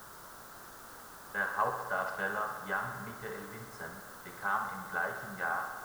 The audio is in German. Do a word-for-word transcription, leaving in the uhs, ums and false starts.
Der Hauptdarsteller Jan Michael Vincent bekam im gleichen Jahr